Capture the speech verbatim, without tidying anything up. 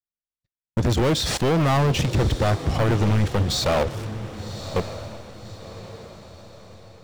With his wife's full knowledge, he kept back part of the money for himself.